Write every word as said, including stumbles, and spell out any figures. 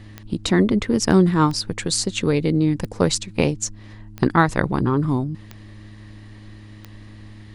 He turned into his own house, which was situated near the cloister gates, and Arthur went on home.